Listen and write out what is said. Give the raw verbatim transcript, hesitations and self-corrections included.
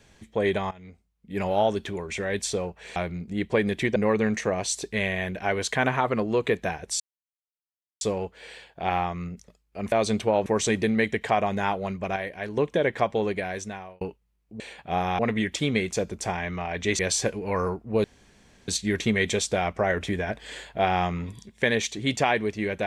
played on, you know, all the tours, right? So um, you played in the two thousand Northern Trust, and I was kind of having a look at that. So um, in two thousand twelve, unfortunately, didn't make the cut on that one, but I, I looked at a couple of the guys now. Uh, one of your teammates at the time, uh, J C S, or was your teammate just uh, prior to that, um, finished, he tied with you at that